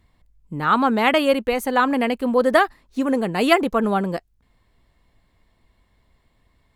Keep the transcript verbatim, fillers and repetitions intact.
நாம மேடை ஏறி பேசலாம்னு நினைக்கும் போது தான் இவனுங்க நைய்யாண்டி பண்ணுவானுங்க.